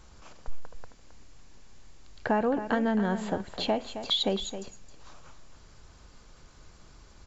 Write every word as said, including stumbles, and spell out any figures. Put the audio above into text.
король ананасов часть шесть